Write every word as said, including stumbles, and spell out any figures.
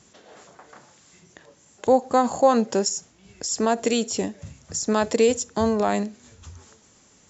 покахонтас смотрите смотреть онлайн